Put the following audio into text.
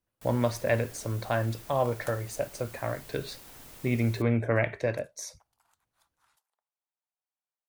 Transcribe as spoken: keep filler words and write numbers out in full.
One must edit sometimes arbitrary sets of characters, leading to incorrect edits.